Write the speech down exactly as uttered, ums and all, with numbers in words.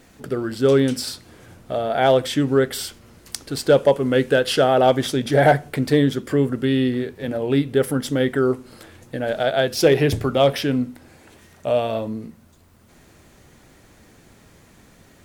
The resilience, uh, Alex Schubricks to step up and make that shot. Obviously, Jack continues to prove to be an elite difference maker, and I, I'd say his production um,